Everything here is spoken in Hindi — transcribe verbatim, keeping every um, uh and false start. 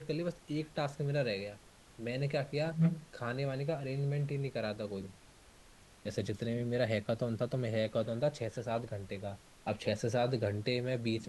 कर ली, बस एक टास्क मेरा रह गया। मैंने क्या किया, खाने वाने का अरेंजमेंट ही नहीं करा था कोई। जैसे जितने भी मेरा हैकाथॉन था, तो मैं हैकाथॉन था छः से सात घंटे का। अब छः से सात घंटे में बीच